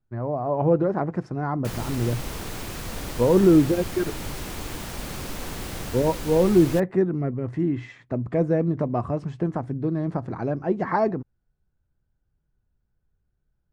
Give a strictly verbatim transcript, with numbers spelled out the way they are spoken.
يعني هو هو دلوقتي على فكره في ثانويه عامه ابن عمي ده. بقول له يذاكر، وأ- واقول له يذاكر ما ما فيش. طب كذا يا ابني، طب بقى خلاص مش هتنفع في الدنيا، ينفع في العالم اي حاجه.